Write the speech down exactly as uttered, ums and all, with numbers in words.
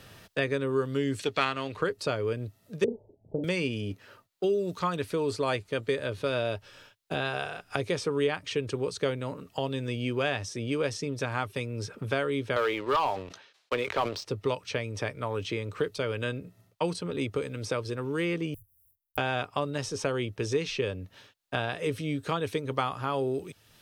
they're going to remove the ban on crypto. And this, for me, all kind of feels like a bit of a, uh, I guess, a reaction to what's going on, on in the U S. The U S seems to have things very, very wrong when it comes to blockchain technology and crypto, and then ultimately putting themselves in a really uh, unnecessary position. Uh, if you kind of think about how